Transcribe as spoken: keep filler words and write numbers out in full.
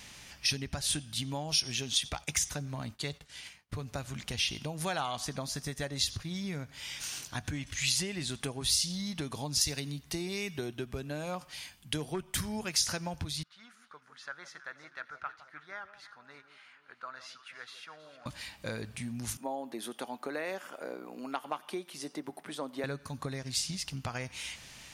Je n'ai pas ceux de dimanche, je ne suis pas extrêmement inquiète pour ne pas vous le cacher. Donc voilà, c'est dans cet état d'esprit euh, un peu épuisé, les auteurs aussi, de grande sérénité, de, de bonheur, de retour extrêmement positif. Comme vous le savez, cette année est un peu particulière puisqu'on est dans la situation euh, du mouvement des auteurs en colère. Euh, on a remarqué qu'ils étaient beaucoup plus en dialogue qu'en colère ici, ce qui me paraît